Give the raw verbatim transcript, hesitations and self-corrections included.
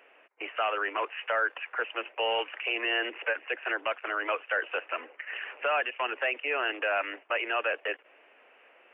He saw the remote start Christmas bulbs, came in, spent six hundred bucks on a remote start system. So I just want to thank you and um, let you know that it